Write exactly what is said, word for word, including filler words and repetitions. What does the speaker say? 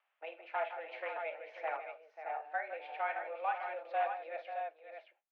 maybe try to retrieve it itself. Uh, very least, China would like to observe the U S